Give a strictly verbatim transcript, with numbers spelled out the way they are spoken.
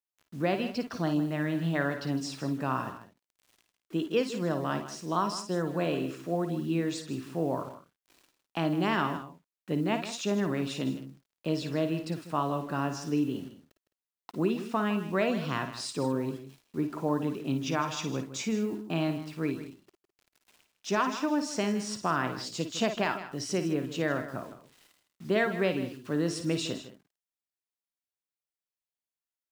ready to claim their inheritance from God. The Israelites lost their way forty years before, and now the next generation is ready to follow God's leading. We find Rahab's story recorded in Joshua two and three. Joshua sends spies to check out the city of Jericho. They're ready for this mission.